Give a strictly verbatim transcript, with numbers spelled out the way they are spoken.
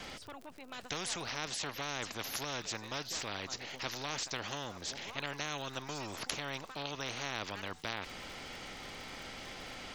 Those who have survived the floods and mudslides have lost their homes and are now on the move, carrying all they have on their back.